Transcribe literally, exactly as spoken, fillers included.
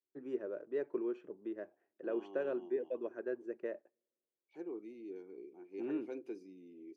بيها بقى، بياكل ويشرب بيها، لو اشتغل آه. بيقبض وحدات ذكاء. حلوة دي، يعني هي حاجة إمم. فانتزي